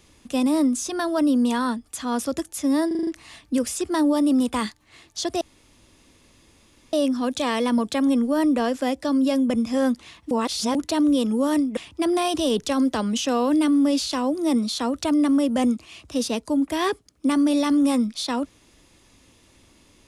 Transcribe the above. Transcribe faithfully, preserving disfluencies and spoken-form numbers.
가격은 십만 원이며 저소득층은 육십만 원입니다. Số tiền hỗ trợ là một trăm nghìn won đối với công dân bình thường và sáu trăm nghìn won. Năm nay thì trong tổng số năm mươi sáu nghìn sáu trăm năm mươi bình thì sẽ cung cấp năm mươi lăm nghìn sáu trăm